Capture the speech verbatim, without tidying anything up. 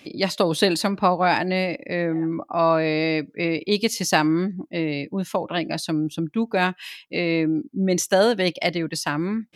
Jeg står selv som pårørende, øhm, og øh, øh, ikke til samme øh, udfordringer, som, som du gør, øh, men stadigvæk er det jo det samme.